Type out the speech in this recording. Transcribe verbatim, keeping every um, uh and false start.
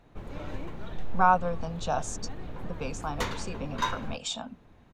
rather than just the baseline of receiving information.